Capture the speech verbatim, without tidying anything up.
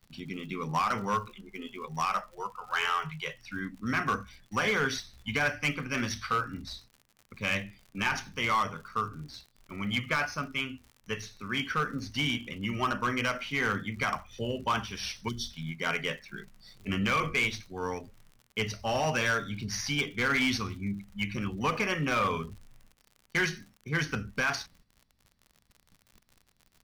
You're going to do a lot of work, and you're going to do a lot of work around to get through. Remember, layers, you got to think of them as curtains, okay? And that's what they are, they're curtains. And when you've got something that's three curtains deep and you want to bring it up here, you've got a whole bunch of schwutzki you got to get through. In a node-based world, it's all there. You can see it very easily. You you can look at a node. Here's here's the best